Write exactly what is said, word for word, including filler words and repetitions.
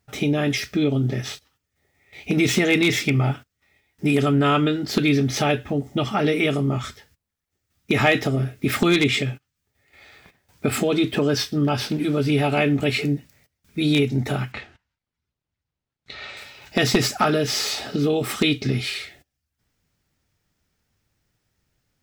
hineinspüren lässt. In die Serenissima, die ihrem Namen zu diesem Zeitpunkt noch alle Ehre macht. Die heitere, die fröhliche, bevor die Touristenmassen über sie hereinbrechen, wie jeden Tag. Es ist alles so friedlich.